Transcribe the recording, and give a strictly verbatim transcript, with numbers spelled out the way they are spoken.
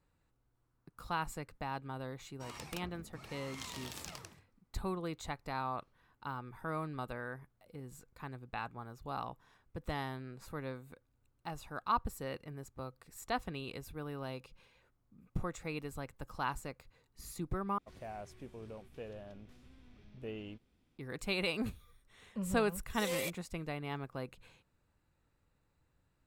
classic bad mother. She like abandons her kids. She's totally checked out. Um, her own mother is kind of a bad one as well. But then sort of as her opposite in this book, Stephanie is really like portrayed as like the classic super mom. Cast, people who don't fit in, they irritating. Mm-hmm. So it's kind of an interesting dynamic. Like